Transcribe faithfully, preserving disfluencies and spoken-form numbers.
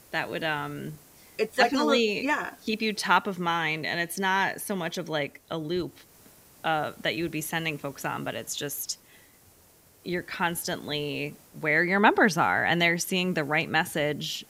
that would um it's definitely like, yeah. keep you top of mind. And it's not so much of like a loop uh, that you would be sending folks on, but it's just you're constantly where your members are and they're seeing the right message